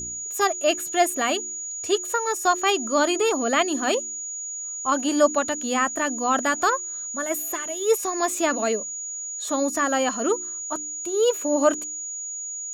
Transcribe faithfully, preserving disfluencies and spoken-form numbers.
अमृतसर एक्सप्रेसलाई ठिकसँग सफाइ गरिँदै होला नि है? अघिल्लो पटक यात्रा गर्दा त मलाई साह्रै समस्या भयो। शौचालयहरू अति फोहोर थिए।